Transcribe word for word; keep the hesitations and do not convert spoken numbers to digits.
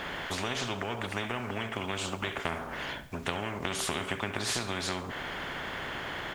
Os lanches do Bob lembram muito os lanches do Beckham. Então eu, sou, eu fico entre esses dois. Eu